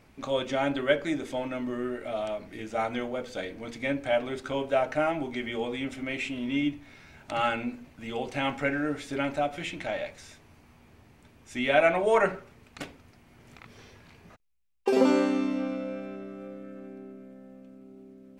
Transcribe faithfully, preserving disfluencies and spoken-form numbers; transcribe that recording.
You can call John directly. The phone number uh, is on their website. Once again, paddlers cove dot com will give you all the information you need on the Old Town Predator sit-on-top fishing kayaks. See you out on the water.